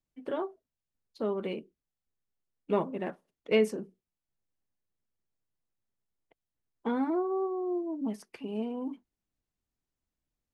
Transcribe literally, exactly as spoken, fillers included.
metro sobre, no, era eso. Ah, es que